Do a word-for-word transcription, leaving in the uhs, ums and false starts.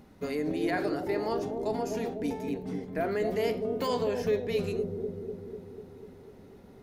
Hoy en día conocemos como sweep picking. Realmente todo es sweep picking.